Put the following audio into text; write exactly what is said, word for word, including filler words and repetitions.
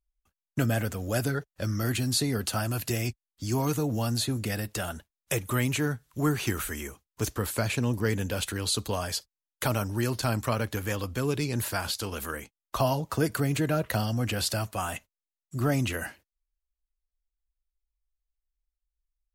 No matter the weather, emergency, or time of day, you're the ones who get it done. At Grainger, we're here for you with professional-grade industrial supplies. Count on real-time product availability and fast delivery. Call, click Grainger dot com, or just stop by. Grainger.